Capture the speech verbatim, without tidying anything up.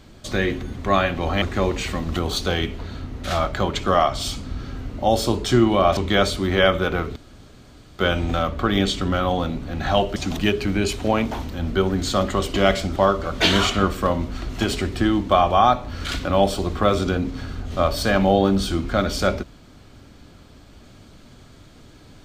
State, Brian Bohan, coach from Bill State, uh, Coach Gross. Also two uh, guests we have that have been uh, pretty instrumental in, in helping to get to this point in building SunTrust Jackson Park, our commissioner from District two, Bob Ott, and also the president, uh, Sam Olens, who kind of set the